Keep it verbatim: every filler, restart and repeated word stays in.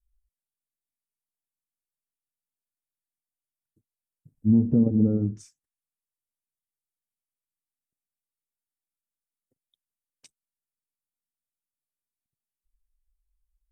Muhtemelen evet.